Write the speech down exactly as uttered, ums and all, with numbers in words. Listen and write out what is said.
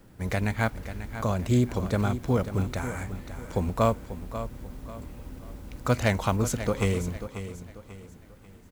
เหมือนกันนะครับก่อนที่ผมจะมาพูดกับคุณจ๋าผมก็ผมก็ก็แทนความรู้สึกตัวเอง